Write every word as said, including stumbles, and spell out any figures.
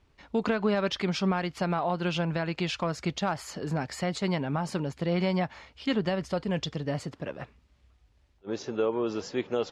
U kragujevačkim Šumaricama održan veliki školski čas, znak sećanja na masovna streljenja hiljadu devetsto četrdeset prve. Mislim da je obaveza svih nas